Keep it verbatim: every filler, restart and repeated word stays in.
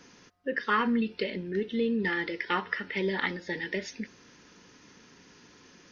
Begraben liegt er in Mödling nahe der Grabkapelle eines seiner besten